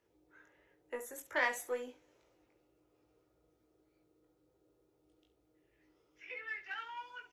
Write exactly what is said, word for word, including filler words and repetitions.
This is Presley. Taylor, don't!